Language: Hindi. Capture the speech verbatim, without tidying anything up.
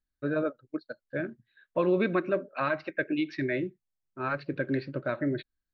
ज्यादा ढूंढ सकते हैं। और वो भी मतलब आज की तकनीक से नहीं, आज की तकनीक से तो काफी मुश्किल